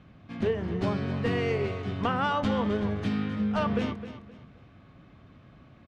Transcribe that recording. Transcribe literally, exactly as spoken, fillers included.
Then one day, my woman up and